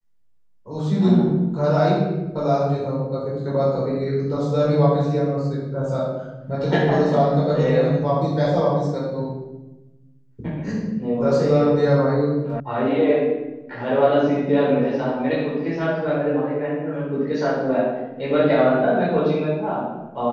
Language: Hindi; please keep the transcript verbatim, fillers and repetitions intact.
उसी दिन घर आई। उसका लास्ट डे था उसका, फिर उसके बाद कभी नहीं गई। दस हजार भी वापस लिया मैं उससे पैसा। मैं तेरे को पूरे साल का पैसा अरे दिया, भाई, वापिस पैसा वापस कर दो। नहीं वो दस सही है। हजार दिया भाई उसने। भाई ये घर वाला सीन तो यार मेरे साथ, मेरे खुद के साथ हुआ है, मेरे भाई बहन नहीं हुआ, मेरे खुद के साथ हुआ है। एक बार क्या हुआ था, मैं कोचिंग में था